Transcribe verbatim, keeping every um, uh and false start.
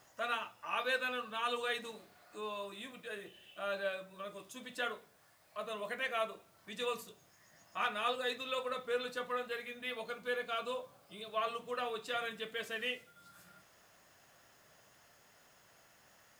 తన ఆవేదనను నాలుగు ఐదు మనకు చూపించాడు. అతను ఒకటే కాదు విజువల్స్, ఆ నాలుగు ఐదుల్లో కూడా పేర్లు చెప్పడం జరిగింది. ఒకరి పేరే కాదు, వాళ్ళు కూడా వచ్చారని చెప్పేసి